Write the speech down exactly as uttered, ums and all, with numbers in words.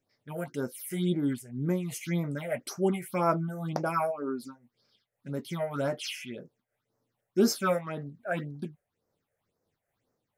you know, went to theaters and mainstream. They had twenty-five million dollars and, and they came up with that shit. This film, I, I